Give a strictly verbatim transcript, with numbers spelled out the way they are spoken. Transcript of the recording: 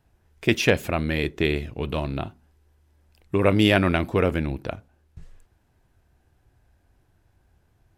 Che c'è fra me e te, o donna? L'ora mia non è ancora venuta.